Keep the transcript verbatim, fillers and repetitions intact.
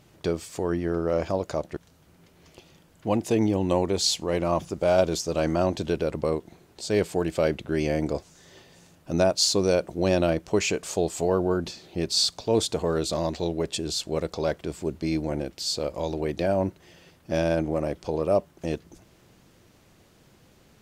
for your uh, helicopter. One thing you'll notice right off the bat is that I mounted it at about, say, a forty-five degree angle. And that's so that when I push it full forward, it's close to horizontal, which is what a collective would be when it's uh, all the way down. And when I pull it up, it